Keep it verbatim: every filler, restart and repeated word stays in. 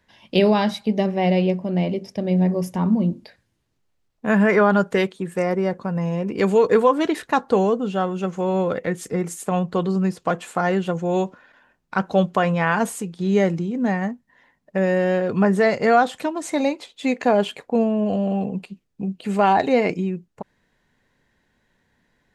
Eu acho que da Vera e a Conelli tu também vai gostar muito. Aham, eu anotei aqui Vera e a Conelli. Eu vou, eu vou verificar todos, já, já vou. Eles, eles estão todos no Spotify, eu já vou acompanhar, seguir ali, né? Eh, mas é, eu acho que é uma excelente dica. Eu acho que com o que, o que vale é, e